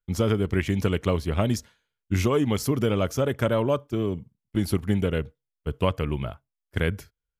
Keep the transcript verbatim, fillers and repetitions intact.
anunțate de președintele Klaus Iohannis, joi măsuri de relaxare care au luat prin surprindere pe toată lumea, cred,